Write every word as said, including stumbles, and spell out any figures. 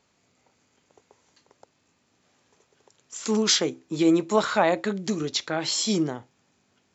слушай я не плохая как дурочка афина